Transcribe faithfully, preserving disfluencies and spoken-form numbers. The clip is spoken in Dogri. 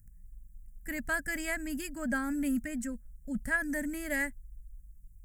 कृपा करियै मिगी गोदाम नेईं भेजो। उत्थै अंदर न्हेरा ऐ।